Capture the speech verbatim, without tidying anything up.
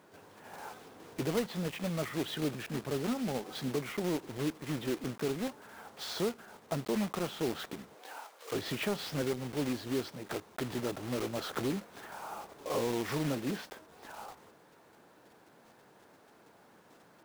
И давайте начнем нашу сегодняшнюю программу с небольшого видеоинтервью с Антоном Красовским. Сейчас, наверное, более известный как кандидат в мэра Москвы, журналист.